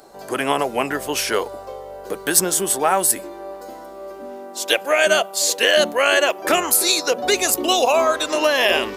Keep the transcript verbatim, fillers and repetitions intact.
putting on a wonderful show. But business was lousy. Step right up, step right up. Come see the biggest blowhard in the land.